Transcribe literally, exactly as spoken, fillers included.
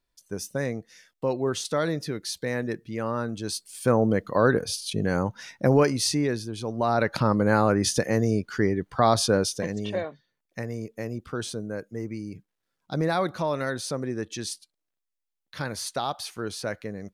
this thing, but we're starting to expand it beyond just filmic artists, you know, and what you see is there's a lot of commonalities to any creative process, to That's any, true. any, any person that maybe, I mean, I would call an artist somebody that just kind of stops for a second and